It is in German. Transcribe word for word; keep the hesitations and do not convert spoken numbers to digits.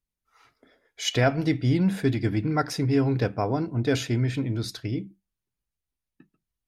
Sterben die Bienen für die Gewinnmaximierung der Bauern und der chemischen Industrie?